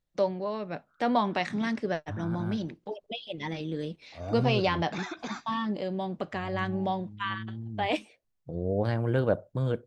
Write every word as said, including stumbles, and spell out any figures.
ตรงว่าแบบถ้ามองไปข้างล่างคือแบอ่บเรามองไม่เห็นาก้นไม่เห็นอะไรเลยอ๋อก็พยายามแบบมองข้างล่างเออมองปะอ๋การังมองอปลาไป โอ้แสดงว่าเลือกแบบมืด